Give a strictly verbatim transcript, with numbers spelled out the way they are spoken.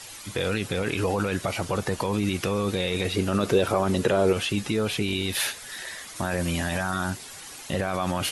Y peor y peor. Y luego lo del pasaporte COVID y todo, que, que si no, no te dejaban entrar a los sitios y... Pff, madre mía, era... Era, vamos,